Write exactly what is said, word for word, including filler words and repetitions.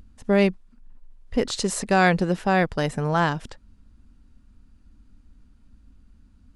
Spray pitched his cigar into the fireplace and laughed.